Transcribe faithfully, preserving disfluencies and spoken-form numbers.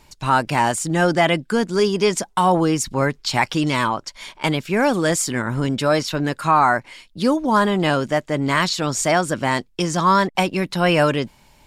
podcasts know that a good lead is always worth checking out. And if you're a listener who enjoys from the car, you'll want to know that the national sales event is on at your Toyota.